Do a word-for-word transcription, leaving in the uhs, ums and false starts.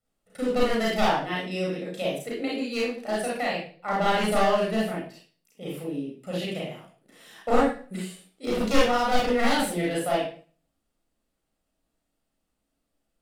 Pooping in the tub, not you, but your kids. But maybe you, that's okay. Our bodies all are different if we push a kid out. Or if a kid wound up in your house and you're just like,